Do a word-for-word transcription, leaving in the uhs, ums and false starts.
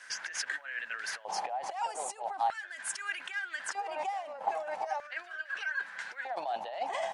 Just disappointed in the results, guys. That was super fun. Let's do it again. Let's do it again. Let's do it again. Maybe we'll do it again. We're here Monday.